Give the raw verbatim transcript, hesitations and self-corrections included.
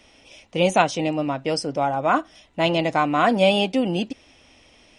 သတင်းစာရှင်းလင်းပွဲမှာပြောဆိုသွားတာပါ။ နိုင်ငံတကာမှာဉာဏ်ရည်တုနည်း